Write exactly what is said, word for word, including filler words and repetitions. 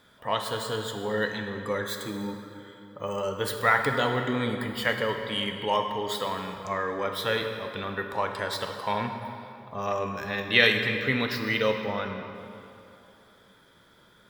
processes were in regards to uh, this bracket that we're doing. You can check out the blog post on our website, up and under podcast dot com. Um, and yeah, you can pretty much read up on